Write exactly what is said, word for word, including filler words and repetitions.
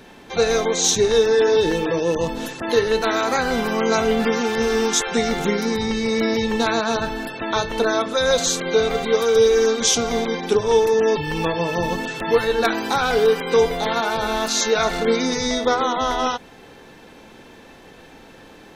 Del cielo te darán la luz divina a través de Dios en su trono. Vuela alto hacia arriba.